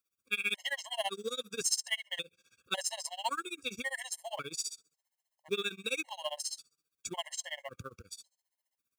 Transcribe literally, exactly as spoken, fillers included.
I love this statement that says, learning to hear his voice will enable us to understand our purpose.